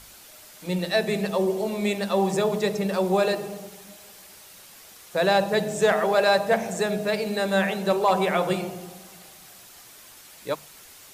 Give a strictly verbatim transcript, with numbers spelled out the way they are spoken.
من أب أو أم أو زوجة أو ولد فلا تجزع ولا تحزن فإن ما عند الله عظيم.